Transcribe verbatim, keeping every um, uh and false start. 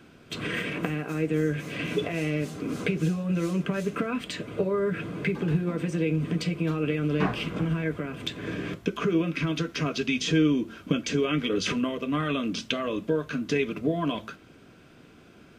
Uh, either uh, people who own their own private craft or people who are visiting and taking a holiday on the lake on a hire craft. The crew encountered tragedy too when two anglers from Northern Ireland, Darrell Burke and David Warnock,